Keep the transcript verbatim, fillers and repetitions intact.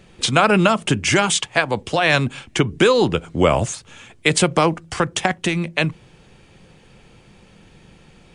It's not enough to just have a plan to build wealth. It's about protecting and